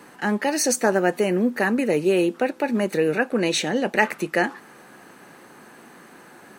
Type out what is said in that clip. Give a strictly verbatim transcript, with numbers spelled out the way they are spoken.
Encara s'està debatent un canvi de llei per permetre i reconèixer en la pràctica